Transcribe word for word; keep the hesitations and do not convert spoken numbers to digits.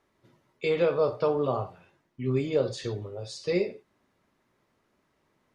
Era de teulada, lluïa el seu menester